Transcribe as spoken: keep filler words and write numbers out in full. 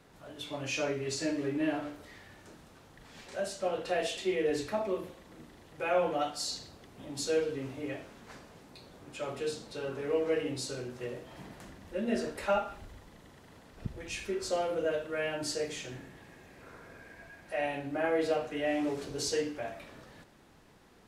I just want to show you the assembly now. That's not attached here. There's a couple of barrel nuts inserted in here, which I've just, uh, they're already inserted there. Then there's a cup which fits over that round section and marries up the angle to the seat back.